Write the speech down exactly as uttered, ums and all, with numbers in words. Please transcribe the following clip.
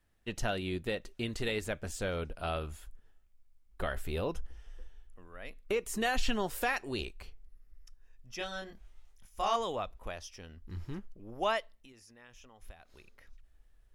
to tell you that in today's episode of Garfield, right, it's National Fat Week. John, follow-up question. Mm-hmm. What is National Fat Week?